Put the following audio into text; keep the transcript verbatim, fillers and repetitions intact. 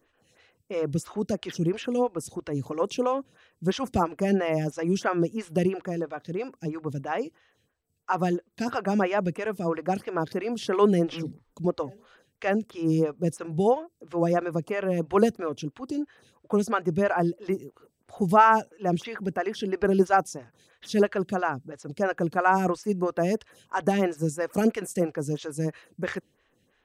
בזכות הכישורים שלו, בזכות היכולות שלו, ושוב פעם, כן, אז היו שם אי סדרים כאלה ואחרים, היו בוודאי, אבל ככה גם היה בקרב האוליגרכים האחרים שלא נענשו כמותו, כן, כי בעצם בו, והוא היה מבקר בולט מאוד של פוטין, הוא כל הזמן דיבר על חובה להמשיך בתהליך של ליברליזציה, של הכלכלה, בעצם, כן, הכלכלה הרוסית באותה עת, עדיין זה, זה פרנקנסטיין כזה, שזה בח...